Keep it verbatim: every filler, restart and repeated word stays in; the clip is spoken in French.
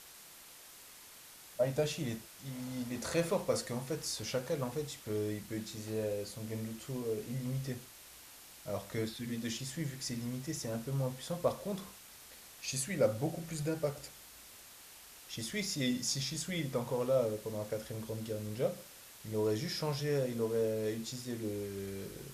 Ah, Itachi, il est, il est très fort parce qu'en fait, ce chacal, en fait, il peut, il peut utiliser euh, son Genjutsu euh, illimité. Alors que celui de Shisui, vu que c'est limité, c'est un peu moins puissant. Par contre, Shisui, il a beaucoup plus d'impact. Shisui, si, si Shisui il est encore là euh, pendant la quatrième grande guerre ninja, il aurait juste changé, il aurait utilisé le,